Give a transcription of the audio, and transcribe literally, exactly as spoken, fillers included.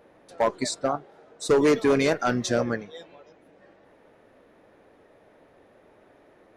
Pakistan, Soviet Union and Germany.